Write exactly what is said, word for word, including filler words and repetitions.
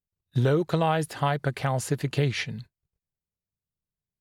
Localized hypercalcification.